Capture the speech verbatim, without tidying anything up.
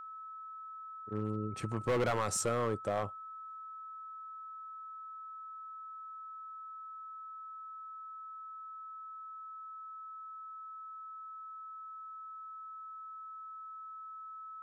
Hum, tipo programação e tal.